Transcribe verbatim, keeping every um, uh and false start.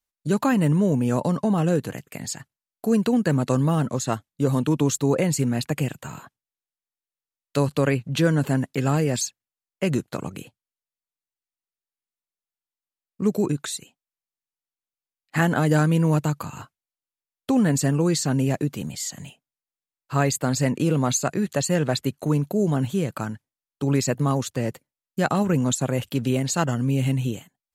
Jokainen muumio on oma löytöretkensä, kuin tuntematon maanosa, johon tutustuu ensimmäistä kertaa. Tohtori Jonathan Elias, egyptologi. Luku yksi. Hän ajaa minua takaa. Tunnen sen luissani ja ytimissäni. Haistan sen ilmassa yhtä selvästi kuin kuuman hiekan, tuliset mausteet ja auringossa rehkivien sadan miehen hien.